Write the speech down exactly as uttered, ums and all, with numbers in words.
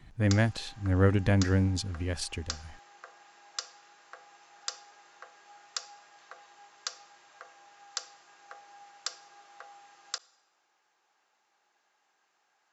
They met in the rhododendrons of yesterday.